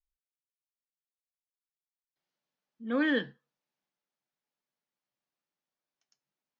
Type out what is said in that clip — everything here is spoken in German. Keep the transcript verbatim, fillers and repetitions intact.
Null.